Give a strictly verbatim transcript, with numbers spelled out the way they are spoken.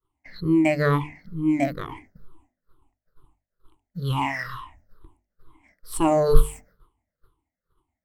Nigga, nigga. Yeah. So